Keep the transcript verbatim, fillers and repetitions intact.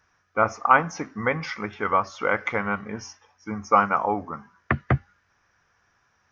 Das einzig Menschliche, was zu erkennen ist, sind seine Augen.